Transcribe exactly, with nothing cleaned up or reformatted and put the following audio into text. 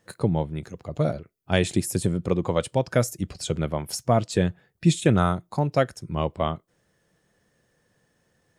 komowni kropka p l. A jeśli chcecie wyprodukować podcast i potrzebne Wam wsparcie, piszcie na kontakt małpa